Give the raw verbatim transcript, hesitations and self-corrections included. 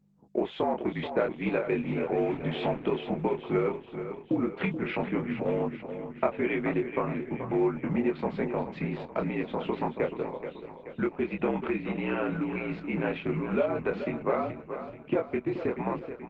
Au centre du stade Villa Belmiro du Santos Football Club, où le triple champion du monde a fait rêver les fans du football de mille neuf cent cinquante-six à mille neuf cent soixante-quatorze. Le président brésilien Luiz Inácio Lula da Silva, qui a prêté serment